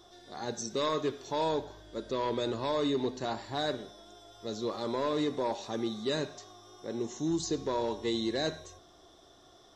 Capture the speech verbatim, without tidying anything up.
اجداد پاک و دامنهای مطهر و زعمای با حمیت و نفوس با غیرت